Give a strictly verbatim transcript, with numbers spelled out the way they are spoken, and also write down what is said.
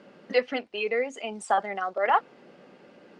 different theaters in southern Alberta.